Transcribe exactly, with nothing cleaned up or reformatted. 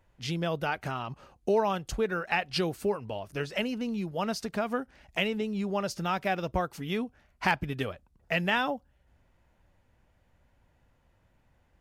gmail dot com or on Twitter at Joe Fortenbaugh. If there's anything you want us to cover, anything you want us to knock out of the park for you, happy to do it. And now,